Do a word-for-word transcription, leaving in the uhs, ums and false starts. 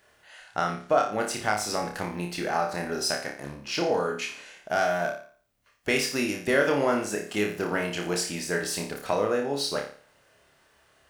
Um, but once he passes on the company to Alexander the Second and George, uh, basically they're the ones that give the range of whiskeys their distinctive color labels. Like